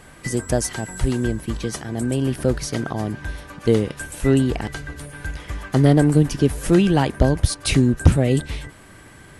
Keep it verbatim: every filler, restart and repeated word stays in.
because it does have premium features, and I'm mainly focusing on the free app. And then I'm going to give three light bulbs to Prey.